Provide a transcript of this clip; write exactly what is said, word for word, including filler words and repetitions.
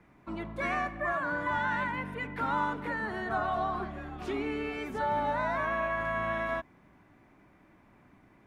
You dead for life, you conquered all, Jesus.